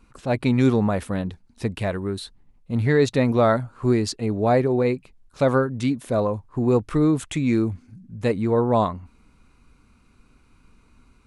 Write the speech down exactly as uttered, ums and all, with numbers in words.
Like a noodle, my friend, said Caderousse. And here is Danglars, who is a wide-awake, clever, deep fellow, who will prove to you that you are wrong.